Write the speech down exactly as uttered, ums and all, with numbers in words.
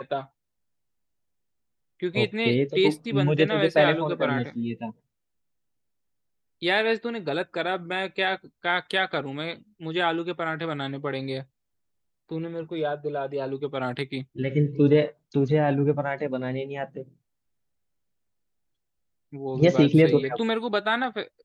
था, क्योंकि इतने ओके, तो तू टेस्टी बनते मुझे ना तुझे वैसे पहले आलू के फोन करना पराठे। चाहिए था। यार वैसे तूने गलत करा, मैं क्या क्या क्या करूं मैं, मुझे आलू के पराठे बनाने पड़ेंगे। तूने मेरे को याद दिला दी आलू के पराठे की। लेकिन तुझे तुझे आलू के पराठे बनाने नहीं आते। वो भी ये बात सीख लिया सही है, तूने तू अब। मेरे को बता ना फिर।